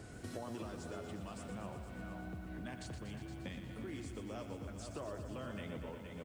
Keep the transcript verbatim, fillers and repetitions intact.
Formulas that you must know. Next week, increase the level and start learning about